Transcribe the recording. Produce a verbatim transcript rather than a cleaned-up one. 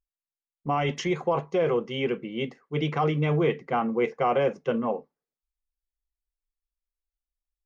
Mae tri chwarter o dir y byd wedi cael ei newid gan weithgaredd dynol.